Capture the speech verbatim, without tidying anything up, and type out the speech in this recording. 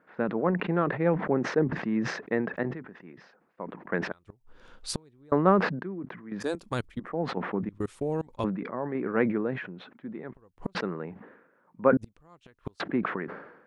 that one cannot help one's sympathies and antipathies, thought Prince Andrew, so it will not do to resent my proposal for the reform of the army regulations to the Emperor personally, but the project will speak for it.